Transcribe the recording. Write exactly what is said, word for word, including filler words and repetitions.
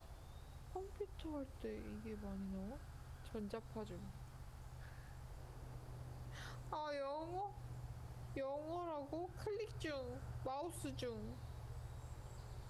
컴퓨터 할 때 이게 많이 나와? 전자파줌. 아, 영어? 영어라고? 클릭 중, 마우스 중.